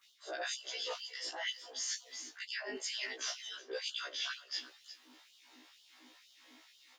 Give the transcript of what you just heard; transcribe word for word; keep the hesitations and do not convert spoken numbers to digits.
Veröffentlichung des Albums begannen sie einen Tour durch Deutschland.